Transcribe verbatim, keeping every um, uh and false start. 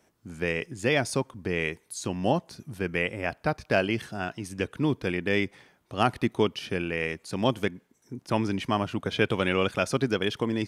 וזה יעסוק בצומות ובהאטת תהליך ההזדקנות על ידי פרקטיקות של צומות, וצום זה נשמע משהו קשה, טוב, אני לא הולך לעשות את זה, אבל יש כל מיני